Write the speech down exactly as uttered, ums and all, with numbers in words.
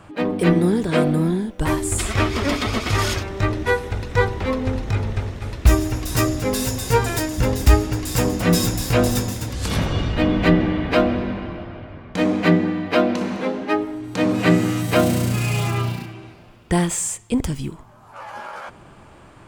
Im null drei null Bass. Das Interview.